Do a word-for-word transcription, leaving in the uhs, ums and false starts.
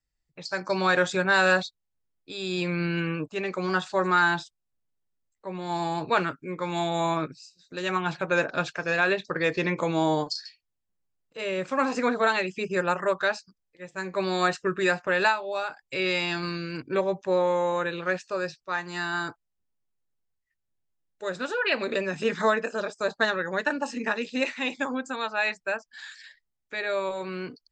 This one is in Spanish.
están como erosionadas y mm, tienen como unas formas como, bueno, como le llaman las, catedra- las catedrales porque tienen como eh, formas así como si fueran edificios, las rocas, que están como esculpidas por el agua. Em, luego por el resto de España, pues no sabría muy bien decir favoritas del resto de España, porque como hay tantas en Galicia, he ido mucho más a estas. Pero mm,